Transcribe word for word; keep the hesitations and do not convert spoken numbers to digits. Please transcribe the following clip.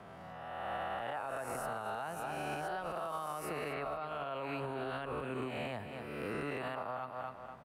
Ya abad ke sembilan belas Islam sudah Jepang melalui hubungan penduduknya dengan orang-orang